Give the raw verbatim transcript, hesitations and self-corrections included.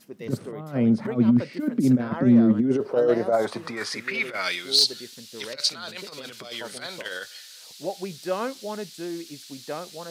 with their storytelling. How you should be mapping your user priority values to D S C P values. If that's not implemented by your vendor, what we don't want to do is we don't want to